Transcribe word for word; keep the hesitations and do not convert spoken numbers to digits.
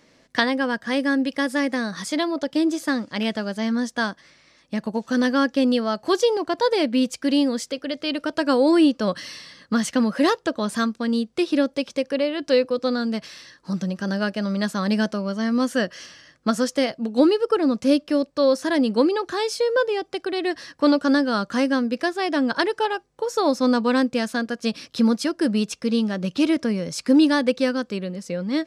神奈川海岸美化財団柱本健二さん、ありがとうございました。いや、ここ神奈川県には個人の方でビーチクリーンをしてくれている方が多いと、まあ、しかもフラッとこう散歩に行って拾ってきてくれるということなんで、本当に神奈川県の皆さんありがとうございます。まあ、そしてゴミ袋の提供とさらにゴミの回収までやってくれるこの神奈川海岸美化財団があるからこそ、そんなボランティアさんたち気持ちよくビーチクリーンができるという仕組みが出来上がっているんですよね。